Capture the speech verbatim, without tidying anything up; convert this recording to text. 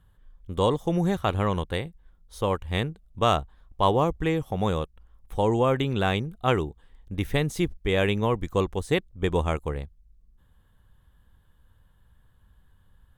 দলসমূহে সাধাৰণতে শ্বৰ্টহেণ্ড বা পাৱাৰ প্লে'ৰ সময়ত ফৰৱাৰ্ডিং লাইন আৰু ডিফেন্সিভ পেয়াৰিঙৰ বিকল্প ছেট ব্যৱহাৰ কৰে।